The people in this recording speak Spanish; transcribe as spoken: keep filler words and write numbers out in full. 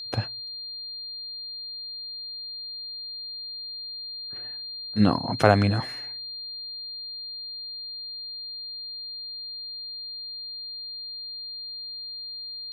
No, para mí no.